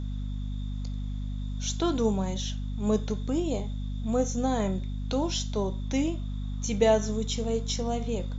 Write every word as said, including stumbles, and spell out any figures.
Что думаешь, мы тупые? Мы знаем то, что ты, тебя озвучивает человек.